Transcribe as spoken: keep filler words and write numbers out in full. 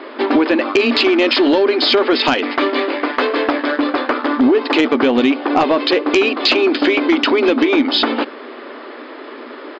with an eighteen inch loading surface height, width capability of up to eighteen feet between the beams,